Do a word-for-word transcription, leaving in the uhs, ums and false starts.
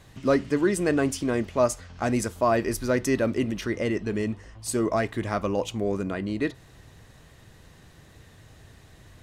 Like, the reason they're ninety-nine plus and these are five is because I did um, inventory edit them in so I could have a lot more than I needed.